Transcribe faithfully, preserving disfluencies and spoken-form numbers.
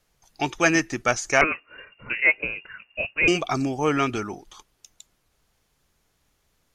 Antoinette et Pascal se rencontrent, tombent amoureux l'un de l'autre.